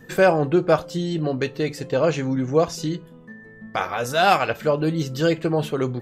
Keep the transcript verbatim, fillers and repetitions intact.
faire en deux parties, m'embêter, et cetera. J'ai voulu voir si, par hasard, la fleur de lys directement sur le bouquin